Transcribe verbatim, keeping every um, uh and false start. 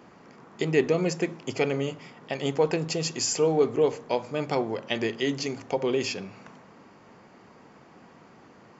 in the domestic economy, an important change is slower growth of manpower and the ageing population.